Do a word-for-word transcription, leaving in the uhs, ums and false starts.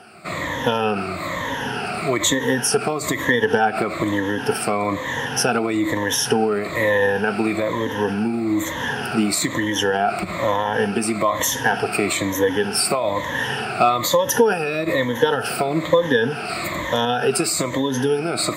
Um, which it's supposed to create a backup when you root the phone, so that way you can restore it, and I believe that would remove the Super User app uh, and BusyBox applications that get installed. Um, so let's go ahead, and we've got our phone plugged in. Uh, it's as simple as doing this. So